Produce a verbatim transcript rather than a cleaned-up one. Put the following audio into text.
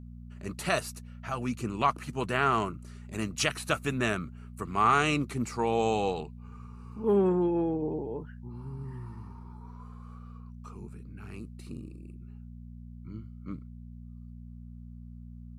and test how we can lock people down and inject stuff in them for mind control. Ooh. COVID nineteen. Mm-hmm.